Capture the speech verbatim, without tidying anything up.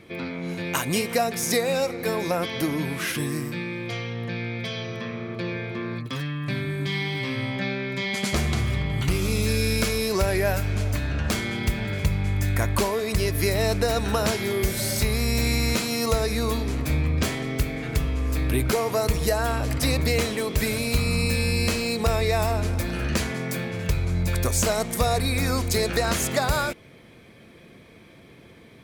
Они как зеркало души. Милая, какой неведомою силою прикован я к тебе, любимая. Кто сотворил тебя, скажи?